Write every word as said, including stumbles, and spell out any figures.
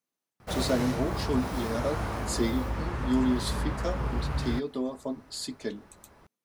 Zu seinen Hochschullehrern zählten Julius Ficker und Theodor von Sickel.